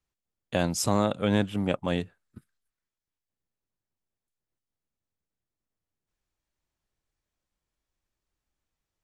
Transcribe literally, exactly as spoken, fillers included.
Yani sana öneririm yapmayı.